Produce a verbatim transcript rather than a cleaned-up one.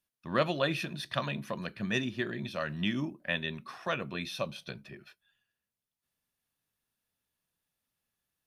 The revelations coming from the committee hearings are new and incredibly substantive.